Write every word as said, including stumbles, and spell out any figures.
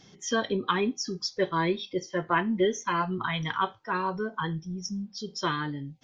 Besitzer im Einzugsbereich des Verbandes haben eine Abgabe an diesen zu zahlen.